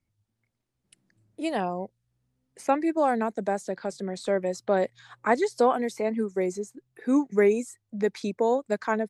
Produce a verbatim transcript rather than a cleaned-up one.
You know, some people are not the best at customer service, but I just don't understand who raises who raise the people, the kind of